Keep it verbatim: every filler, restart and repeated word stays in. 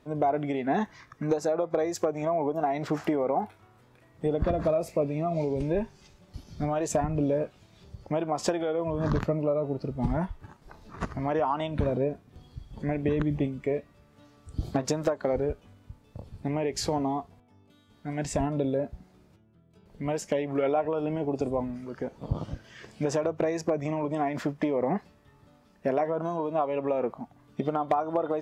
இந்த farad green. இந்த சைடோட price பார்த்தீங்கன்னா உங்களுக்கு வந்து நைன் ஃபிஃப்டி வரும். இதில் இருக்கிற கலர்ஸ் பார்த்தீங்கன்னா உங்களுக்கு வந்து இந்த மாதிரி சாண்டில், இந்த மாதிரி மஸ்டர்ட் கலரு உங்களுக்கு வந்து டிஃப்ரெண்ட் கலராக கொடுத்துருப்பாங்க. இந்த மாதிரி ஆனியன் கலரு, இந்த மாதிரி பேபி பிங்க்கு, மெஜந்தா கலரு, இந்த மாதிரி எக்ஸோனா, இந்த மாதிரி சாண்டில், இந்த மாதிரி ஸ்கை ப்ளூ, எல்லா கலர்லையுமே கொடுத்துருப்பாங்க உங்களுக்கு. இந்த சைடோட ப்ரைஸ் பார்த்தீங்கன்னா உங்களுக்கு நைன் ஃபிஃப்டி வரும். எல்லா கலருமே உங்களுக்கு வந்து அவைலபிளாக இருக்கும். இப்போ நான் பார்க்க போகிற